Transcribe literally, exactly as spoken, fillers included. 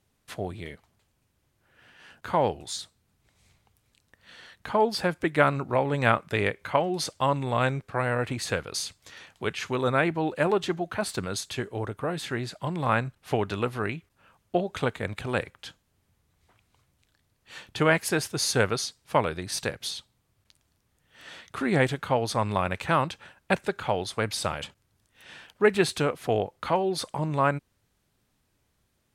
for you. Coles. Coles have begun rolling out their Coles Online Priority Service, which will enable eligible customers to order groceries online for delivery or click and collect. To access the service, follow these steps. Create a Coles Online account at the Coles website. Register for Coles Online